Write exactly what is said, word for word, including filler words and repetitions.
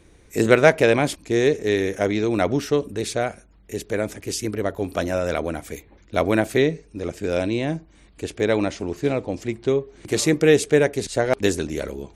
Es verdad que además que eh, ha habido un abuso de esa esperanza que siempre va acompañada de la buena fe. La buena fe de la ciudadanía que espera una solución al conflicto, que siempre espera que se haga desde el diálogo.